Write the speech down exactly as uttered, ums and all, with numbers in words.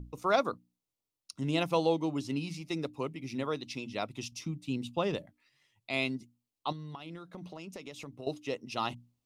forever. And the N F L logo was an easy thing to put because you never had to change it out because two teams play there. And a minor complaint, I guess, from both Jet and Giant